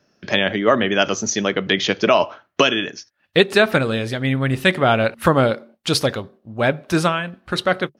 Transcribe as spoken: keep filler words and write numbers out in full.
depending on who you are, maybe that doesn't seem like a big shift at all, but it is. It definitely is. I mean, when you think about it from a just like a web design perspective,